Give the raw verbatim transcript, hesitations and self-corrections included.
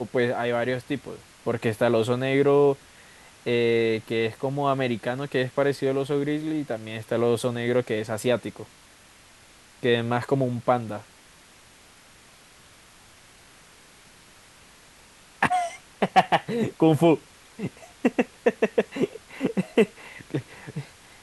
pues hay varios tipos, porque está el oso negro, eh, que es como americano, que es parecido al oso grizzly, y también está el oso negro que es asiático, que es más como un panda. Kung Fu.